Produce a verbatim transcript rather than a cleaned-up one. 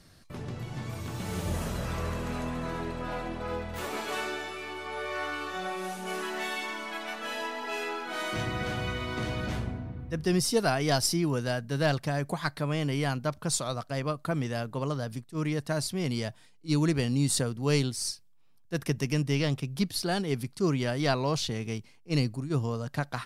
dabdamisyada ayaa sii wada dadaalka ay ku xakameynayaan dab ka socda qaybo ka mid ah gobolada Victoria, Tasmania iyo waliba New South Wales. dadka degan deegaanka Gippsland ee Victoria ayaa loo sheegay inay guryahooda ka qax